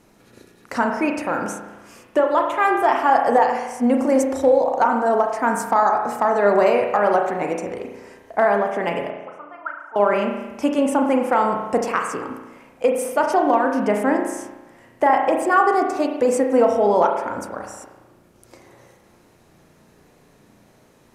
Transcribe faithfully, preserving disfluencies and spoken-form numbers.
concrete terms, the electrons that, have, that nucleus pull on the electrons far, farther away are electronegativity, or electronegative. Something like fluorine, taking something from potassium. It's such a large difference that it's now going to take basically a whole electron's worth.